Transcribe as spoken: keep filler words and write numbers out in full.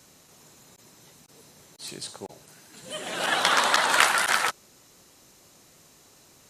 She's cool.